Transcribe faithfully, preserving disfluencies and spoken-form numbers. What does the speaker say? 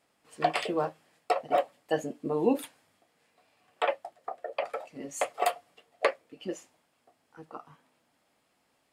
to make sure that it doesn't move, because because I've got